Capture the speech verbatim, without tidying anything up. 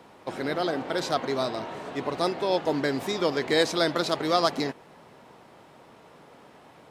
Lo genera la empresa privada y por tanto convencido de que es la empresa privada quien